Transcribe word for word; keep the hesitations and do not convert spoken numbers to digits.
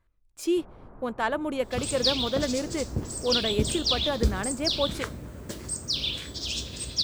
சீ, உன் தலைமுடிய கடிக்கிறத முதல்ல நிறுத்து. உன்னோட எச்சில் பட்டு அது நனைஞ்சே போச்சு.